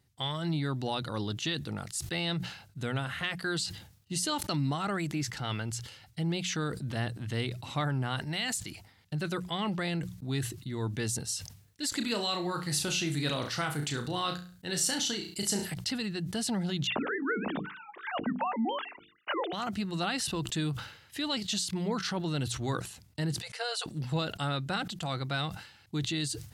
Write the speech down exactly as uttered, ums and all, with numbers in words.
on your blog are legit, they're not spam, they're not hackers, you still have to moderate these comments and make sure that they are not nasty and that they're on brand with your business. This could be a lot of work, especially if you get a lot of traffic to your blog, and essentially it's an activity that doesn't really... A lot of people that I spoke to feel like it's just more trouble than it's worth. And it's because what I'm about to talk about, which is